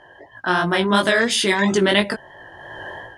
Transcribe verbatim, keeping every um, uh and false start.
Uh, my mother, Sharon Domenico,